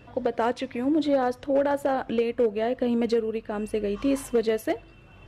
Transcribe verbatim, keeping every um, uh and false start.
आपको बता चुकी हूँ, मुझे आज थोड़ा सा लेट हो गया है, कहीं मैं ज़रूरी काम से गई थी इस वजह से।